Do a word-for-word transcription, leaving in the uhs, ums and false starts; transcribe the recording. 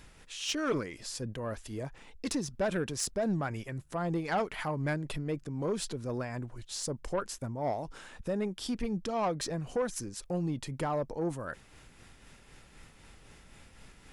"Surely," said Dorothea, "it is better to spend money in finding out how men can make the most of the land which supports them all, than in keeping dogs and horses only to gallop over it."